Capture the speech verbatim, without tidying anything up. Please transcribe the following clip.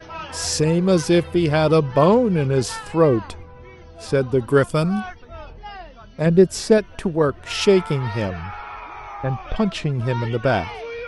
"Same as if he had a bone in his throat," said the griffin. And it set to work shaking him and punching him in the back.